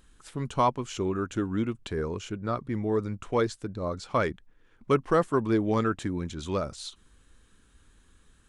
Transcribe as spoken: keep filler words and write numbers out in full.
from top of shoulder to root of tail should not be more than twice the dog's height, but preferably one or two inches less.